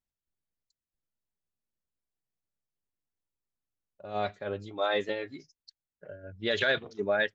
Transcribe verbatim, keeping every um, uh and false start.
Ah, cara, demais, é. Vi- ah, Viajar é bom demais.